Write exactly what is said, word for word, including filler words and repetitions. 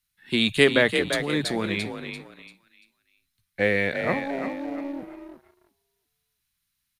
He came back in twenty twenty and, oh